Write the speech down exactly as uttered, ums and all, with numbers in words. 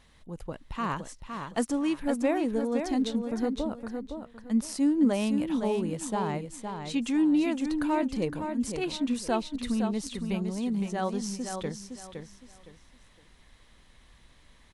with what passed, passed as to leave her very little attention for her book, for her book. And soon and laying soon it wholly aside, aside, she drew near she drew the card near table and stationed herself stationed between Mister Bingley and his eldest sister. sister.